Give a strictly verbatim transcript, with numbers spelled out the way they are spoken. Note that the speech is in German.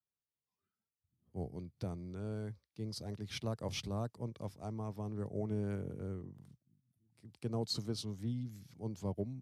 Oh, und dann äh, ging es eigentlich Schlag auf Schlag und auf einmal waren wir ohne äh, genau zu wissen, wie und warum